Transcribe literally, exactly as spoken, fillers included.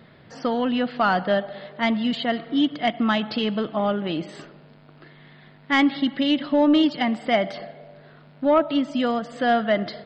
soul your father, and you shall eat at my table always." And he paid homage and said, "What is your servant